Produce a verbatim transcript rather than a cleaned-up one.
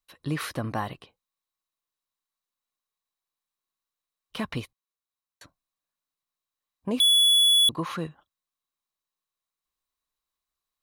Lichtenberg. Kapitel nitton tjugosju.